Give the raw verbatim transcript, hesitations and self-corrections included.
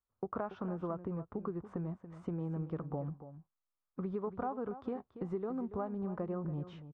украшенный золотыми пуговицами с семейным гербом. В его правой руке зеленым пламенем горел меч,